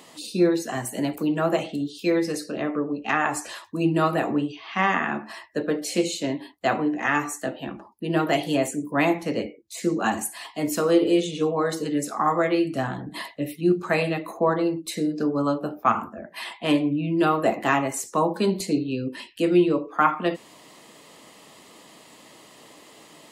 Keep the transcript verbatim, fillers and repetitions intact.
hears us. And if we know that he hears us, whatever we ask, we know that we have the petition that we've asked of him. We know that he has granted it to us. And so it is yours. It is already done. If you prayed according to the will of the Father, and you know that God has spoken to you, given you a prophet of